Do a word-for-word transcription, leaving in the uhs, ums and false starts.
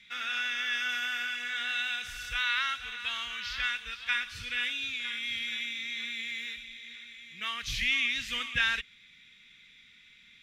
صبر باشد قطره‌ای ناچیز و در